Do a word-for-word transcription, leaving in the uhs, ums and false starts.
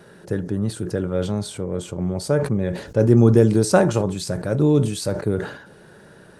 tel pénis ou tel vagin sur, sur mon sac, mais tu as des modèles de sacs, genre du sac à dos, du sac, euh,